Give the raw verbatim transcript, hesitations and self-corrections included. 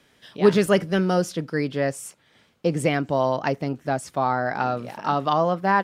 yeah. which is like the most egregious example, I think, thus far of, yeah. of all of that.